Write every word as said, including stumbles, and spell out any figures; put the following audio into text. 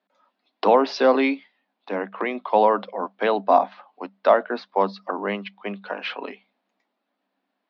Dorsally they are cream-colored or pale buff, with darker spots arranged quincuncially.